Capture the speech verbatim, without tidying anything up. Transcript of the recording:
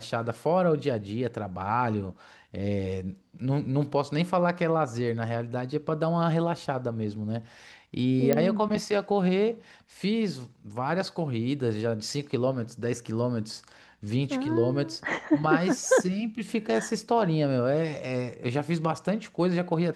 relaxada fora o dia a dia, trabalho. é, não, não posso nem falar que é lazer, na realidade é para dar uma relaxada mesmo, né? E aí eu Sim. comecei a correr, fiz várias corridas, já de cinco quilômetros, dez quilômetros, vinte Ah, quilômetros, mas sempre fica essa historinha, meu. É, é, eu já fiz bastante coisa, já corri